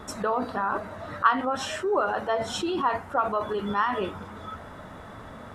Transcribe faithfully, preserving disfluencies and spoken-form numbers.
daughter and was sure that she had probably married.